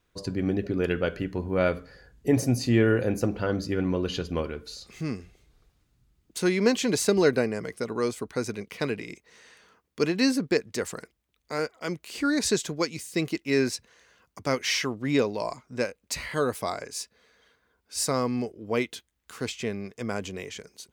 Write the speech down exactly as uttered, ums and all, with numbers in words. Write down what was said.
to be manipulated by people who have insincere and sometimes even malicious motives. Hmm. So you mentioned a similar dynamic that arose for President Kennedy, but it is a bit different. I, I'm curious as to what you think it is about Sharia law that terrifies some white Christian imaginations.